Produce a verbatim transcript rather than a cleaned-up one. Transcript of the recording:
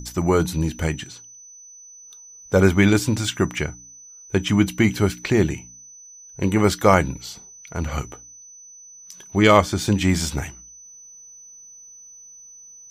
to the words on these pages. That as we listen to Scripture, that you would speak to us clearly and give us guidance and hope. We ask this in Jesus' name.